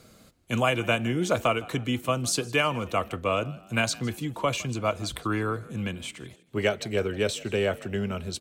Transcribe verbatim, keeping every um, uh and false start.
In light of that news, I thought it could be fun to sit down with Doctor Budd and ask him a few questions about his career in ministry. We got together yesterday afternoon on his